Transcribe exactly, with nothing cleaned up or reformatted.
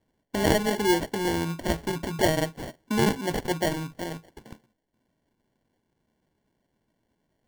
Calamity is the name passing to death, not Mister Benford.